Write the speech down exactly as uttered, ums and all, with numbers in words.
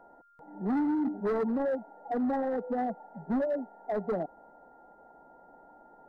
We will make America great again.